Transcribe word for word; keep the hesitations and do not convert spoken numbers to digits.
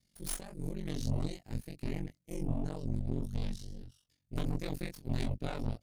Tout ça, vous l'imaginez, a fait quand même énormément réagir. D'un côté, en fait, on a une part